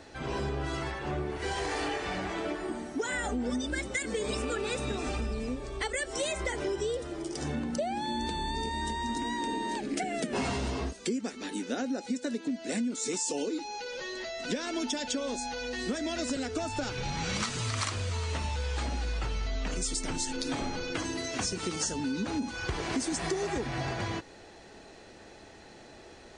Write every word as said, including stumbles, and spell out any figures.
¡Wow! Woody va a estar feliz con esto. ¡Habrá fiesta, Woody! ¡Qué barbaridad! ¿La fiesta de cumpleaños es hoy? ¡Ya, muchachos! ¡No hay monos en la costa! Por eso estamos aquí. Hacer feliz a un niño. ¡Eso es todo!